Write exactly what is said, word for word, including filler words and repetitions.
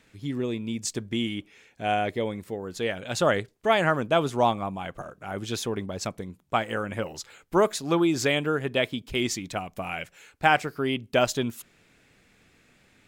he really needs to be uh, going forward. So, yeah, uh, sorry, Brian Harman, that was wrong on my part. I was just sorting by something by Aaron Hills. Brooks, Louis, Xander, Hideki, Casey, top five. Patrick Reed, Dustin,